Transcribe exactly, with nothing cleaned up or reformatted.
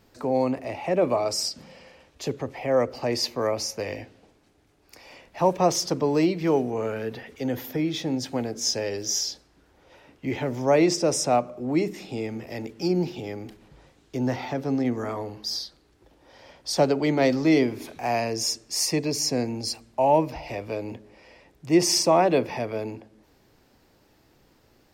gone ahead of us to prepare a place for us there. Help us to believe your word in Ephesians when it says, you have raised us up with him and in him in the heavenly realms, so that we may live as citizens of heaven, this side of heaven,